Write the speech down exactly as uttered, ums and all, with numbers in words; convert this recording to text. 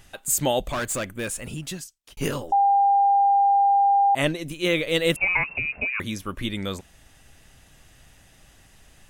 small parts like this, and he just killed. And it, and it's he's repeating those.